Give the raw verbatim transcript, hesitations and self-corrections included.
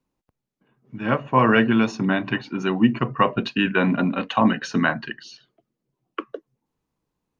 Therefore, regular semantics is a weaker property than an atomic semantics.